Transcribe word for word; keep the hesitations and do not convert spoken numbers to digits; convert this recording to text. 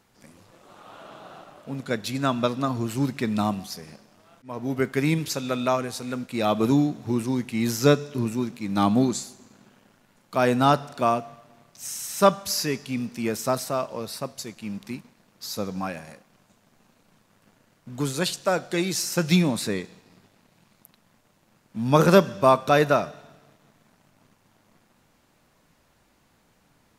उनका जीना मरना हुजूर के नाम से है। महबूब करीम सल्लल्लाहु अलैहि वसल्लम की आबरू, हुजूर की इज़्ज़त, हुजूर की नामूस कायनात का सबसे कीमती असासा और सबसे कीमती सरमाया है। गुज़श्ता कई सदियों से मग़रब बाकायदा